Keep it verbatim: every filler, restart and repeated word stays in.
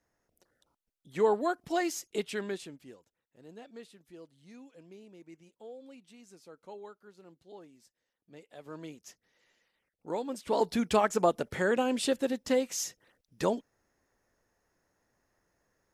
Your workplace, it's your mission field. And in that mission field, you and me may be the only Jesus our coworkers and employees may ever meet. Romans twelve two talks about the paradigm shift that it takes. Don't